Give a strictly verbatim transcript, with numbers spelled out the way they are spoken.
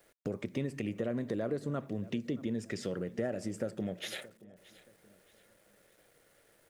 porque tienes que literalmente le abres una puntita y tienes que sorbetear, así estás como...